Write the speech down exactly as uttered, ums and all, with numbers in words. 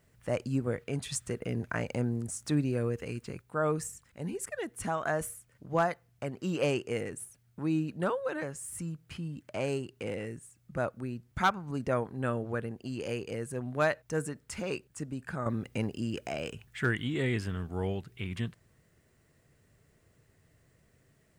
that you were interested in. I am in studio with A J Gross, and he's going to tell us what an E A is. We know what a C P A is, but we probably don't know what an E A is, and what does it take to become an E A? Sure, E A is an enrolled agent.